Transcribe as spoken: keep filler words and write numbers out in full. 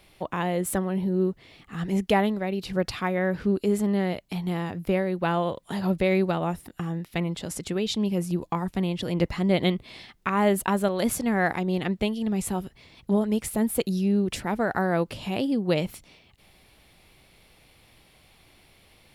As someone who um, is getting ready to retire, who is in a in a very well like a very well off um, financial situation because you are financially independent. And as as a listener, I mean, I'm thinking to myself, well, it makes sense that you, Trevor, are okay with